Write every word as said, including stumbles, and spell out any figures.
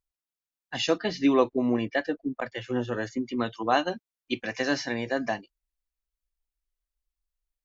Això que es diu la comunitat que comparteix unes hores d'íntima trobada i pretesa serenitat d'ànim.